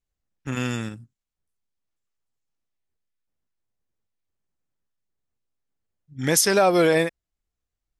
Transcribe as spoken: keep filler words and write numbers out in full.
Hmm. Mesela böyle